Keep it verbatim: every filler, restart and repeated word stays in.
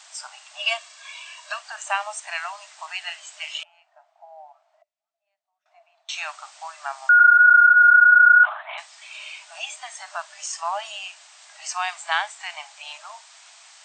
svoje knjige. Doktor Savo Skrelovniku, videli ste že kako je dušnevičio, kako imamo ne. Vi ste se pa pri, svoji, pri svojem znanstvenem delu